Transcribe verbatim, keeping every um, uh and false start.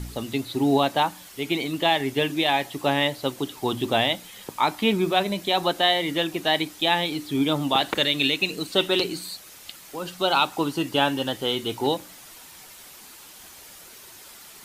Something शुरू हुआ था, लेकिन इनका रिजल्ट भी आ चुका है, सब कुछ हो चुका है। आखिर विभाग ने क्या बताया, रिजल्ट की तारीख क्या है, इस वीडियो में हम बात करेंगे। लेकिन उससे पहले इस पोस्ट पर आपको विशेष ध्यान देना चाहिए। देखो